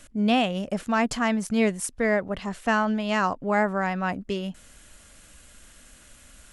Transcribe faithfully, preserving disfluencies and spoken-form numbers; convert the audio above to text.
Nay, if my time is near, the Spirit would have found me out wherever I might be.